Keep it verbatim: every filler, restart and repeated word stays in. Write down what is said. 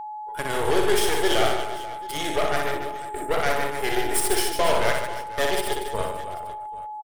Eine römische Villa, die über einen, über einen hellenistischen Bauwerk errichtet worden war.